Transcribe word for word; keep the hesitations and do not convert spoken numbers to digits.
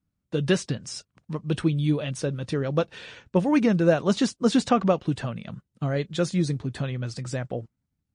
the distance between you and said material. But before we get into that, let's just let's just talk about plutonium. All right, just using plutonium as an example.